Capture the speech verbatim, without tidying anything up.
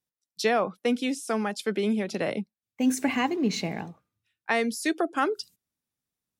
Jill, thank you so much for being here today. Thanks for having me, Cheryl. I'm super pumped